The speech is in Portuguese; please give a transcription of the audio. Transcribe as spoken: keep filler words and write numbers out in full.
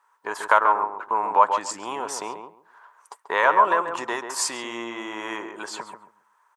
Eles ficaram tipo, num botezinho, assim. É, eu não lembro direito se eles